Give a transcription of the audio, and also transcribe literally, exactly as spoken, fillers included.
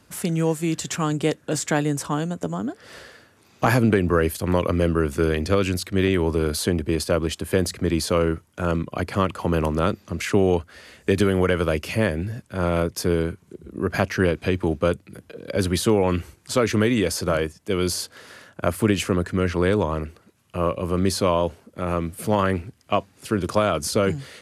in your view, to try and get Australians home at the moment? I haven't been briefed. I'm not a member of the Intelligence Committee or the soon-to-be-established Defence Committee, so um, I can't comment on that. I'm sure they're doing whatever they can uh, to repatriate people, but as we saw on social media yesterday, there was uh, footage from a commercial airline uh, of a missile um, flying up through the clouds. So mm.